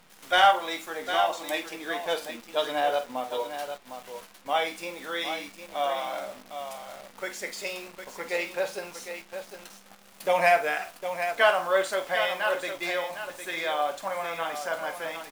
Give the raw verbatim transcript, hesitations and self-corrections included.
Valve relief for an exhaust from eighteen degree piston doesn't add up in my book. My eighteen degree uh, uh, quick sixteen, quick, quick eight pistons, quick eight pistons don't have that. Don't have. Got a Moroso pan, not a big deal. It's the uh, twenty-one oh ninety-seven, I think.